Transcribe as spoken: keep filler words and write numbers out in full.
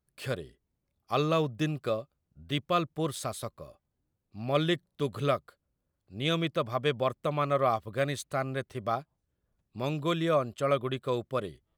କ୍ଷରେ ଆଲ୍ଲାଉଦ୍ଦିନ୍‌ଙ୍କ ଦିପାଲ୍‌ପୁର୍ ଶାସକ, ମଲିକ୍ ତୁଘ୍‌ଲକ୍, ନିୟମିତ ଭାବେ ବର୍ତ୍ତମାନର ଆଫଗାନିସ୍ତାନରେ ଥିବା ମଙ୍ଗୋଲୀୟ ଅଞ୍ଚଳଗୁଡ଼ିକ ଉପରେ